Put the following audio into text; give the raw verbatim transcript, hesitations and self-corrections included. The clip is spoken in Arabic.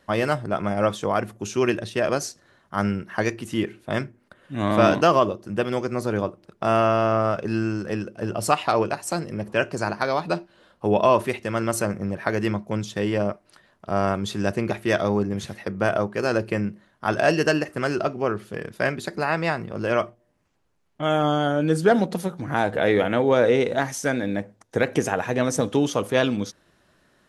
معينة، لا ما يعرفش، هو عارف قشور الأشياء بس عن حاجات كتير، فاهم؟ اه. فده غلط، ده من وجهة نظري غلط. آه ال ال الأصح أو الأحسن إنك تركز على حاجة واحدة. هو اه في احتمال مثلا إن الحاجة دي ما تكونش هي آه مش اللي هتنجح فيها أو اللي مش هتحبها أو كده، لكن على الأقل ده الاحتمال الأكبر، في فاهم بشكل عام يعني، ولا إيه رأيك؟ آه نسبيا متفق معاك، ايوه. يعني هو ايه احسن انك تركز على حاجه مثلا توصل فيها